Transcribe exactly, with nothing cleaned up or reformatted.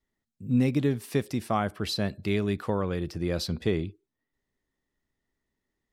negative fifty-five percent daily correlated to the S and P.